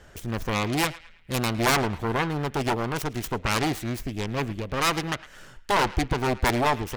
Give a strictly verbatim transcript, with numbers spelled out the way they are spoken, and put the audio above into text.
στην Αυστραλία εναντί άλλων χωρών είναι το γεγονός ότι στο Παρίσι ή στη Γενέβη, για παράδειγμα, το επίπεδο, η περίοδος